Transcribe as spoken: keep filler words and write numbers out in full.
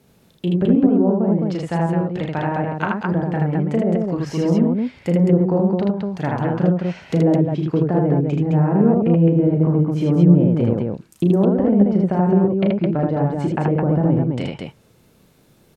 In primo luogo è necessario preparare accuratamente l'escursione, tenendo conto, tra l'altro, della difficoltà dell'itinerario e delle condizioni meteo. Inoltre è necessario equipaggiarsi adeguatamente.